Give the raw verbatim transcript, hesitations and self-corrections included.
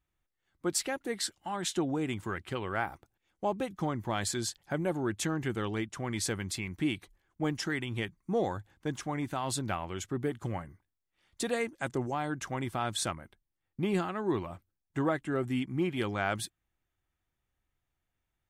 But skeptics are still waiting for a killer app, while Bitcoin prices have never returned to their late twenty seventeen peak, when trading hit more than twenty thousand dollars per Bitcoin. Today at the Wired twenty-five Summit, Nihan Arula, director of the Media Labs